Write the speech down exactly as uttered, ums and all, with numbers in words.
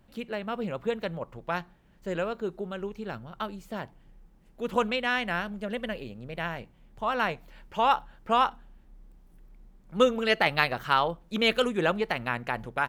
คิดอะไรมากเพราะเห็นว่าเพื่อนกันหมดถูกปะเสร็จแล้วก็คือกูมารู้ทีหลังว่าเอาอีสัตว์กูทนไม่ได้นะมึงจะเล่นเป็นนางเอกอย่างนี้ไม่ได้เพราะอะไรเพราะเพราะมึงมึงเลยแต่งงานกับเขาอีเมย์ก็รู้อยู่แล้วมึงจะแต่งงานกันถูกปะ